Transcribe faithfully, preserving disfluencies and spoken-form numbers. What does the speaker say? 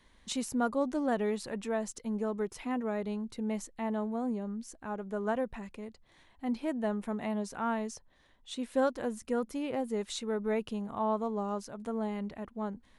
She smuggled the letters addressed in Gilbert's handwriting to Miss Anna Williams out of the letter packet and hid them from Anna's eyes. She felt as guilty as if she were breaking all the laws of the land at once.